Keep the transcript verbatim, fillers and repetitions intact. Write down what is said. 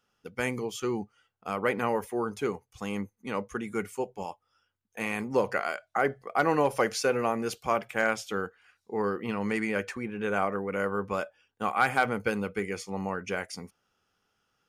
the Bengals, who uh, right now are four and two, playing, you know, pretty good football. And look, I, I I don't know if I've said it on this podcast or or you know maybe I tweeted it out or whatever, but no, I haven't been the biggest Lamar Jackson.